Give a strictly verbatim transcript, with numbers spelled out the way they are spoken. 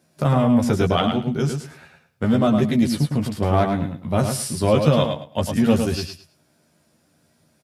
was ja sehr beeindruckend ist. Wenn wir mal einen Blick in die Zukunft wagen, was sollte aus Ihrer Sicht